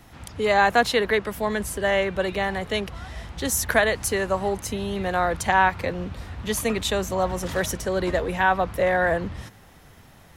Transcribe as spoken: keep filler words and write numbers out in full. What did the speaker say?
Yeah, I thought she had a great performance today, but again, I think just credit to the whole team and our attack, and I just think it shows the levels of versatility that we have up there. And